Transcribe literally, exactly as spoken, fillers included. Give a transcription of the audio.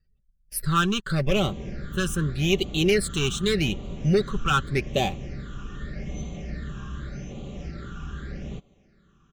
स्थानी खबरां ते संगीत इनें स्टेशनें दी मुक्ख प्राथमिकता है।